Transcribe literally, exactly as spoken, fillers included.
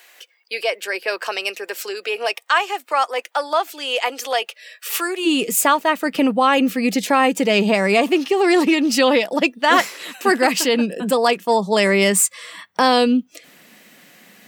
You get Draco coming in through the flue being like, I have brought, like, a lovely and, like, fruity South African wine for you to try today, Harry. I think you'll really enjoy it. Like, that progression, delightful, hilarious. Um,